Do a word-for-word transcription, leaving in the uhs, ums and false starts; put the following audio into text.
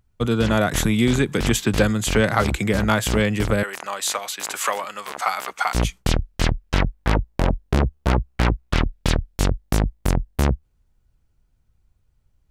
other than I'd actually use it, but just to demonstrate how you can get a nice range of varied noise sources to throw at another part of a patch.